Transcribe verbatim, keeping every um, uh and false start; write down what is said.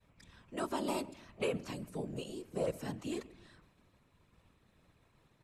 Novaland, đêm thành phố Mỹ về Phan Thiết.